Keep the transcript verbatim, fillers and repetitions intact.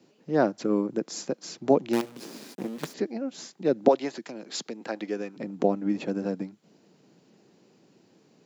Yeah, so that's that's board games and just you know s- yeah board games to kind of spend time together and, and bond with each other, I think.